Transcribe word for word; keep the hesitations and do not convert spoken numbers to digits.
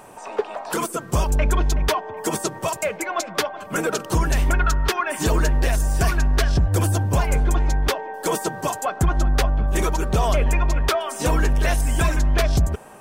Kom eens de bak, hey, kom eens de bak, kom eens de bak, hey, dingen met de bak. Breng het door koene, breng het door koene. Yo, let this, hey. Kom eens de bak, hey, kom eens de bak, kom eens de bak, kom eens de bak. Ling op de dawn, hey, ling op de dawn. Yo, let this, yo, let this.